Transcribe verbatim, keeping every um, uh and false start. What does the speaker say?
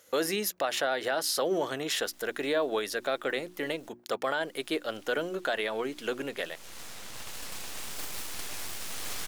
अझीज पाशा ह्या संवहनी शस्त्रक्रिया वैजका कडेन तिणें गुप्तपणान एके अंतरंग कार्यावळींत लग्न केलें.